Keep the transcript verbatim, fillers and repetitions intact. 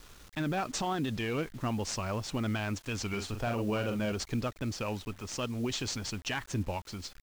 And about time to do it, grumbles Silas, when a man's visitors, without a word or notice, conduct themselves with the sudden viciousness of Jackson boxers.